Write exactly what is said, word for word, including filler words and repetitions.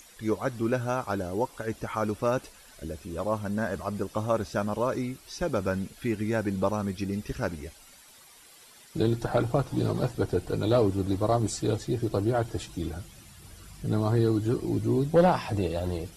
يعد لها على وقع التحالفات التي يراها النائب عبد القهار السامرائي سببا في غياب البرامج الانتخابية. لأن التحالفات اليوم أثبتت أن لا وجود لبرامج سياسية في طبيعة تشكيلها، إنما هي وجود ولا أحد يعني